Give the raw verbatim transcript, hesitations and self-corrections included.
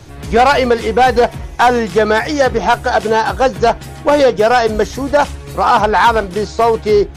جرائم الإبادة الجماعية بحق أبناء غزة، وهي جرائم مشهودة رآها العالم بصوت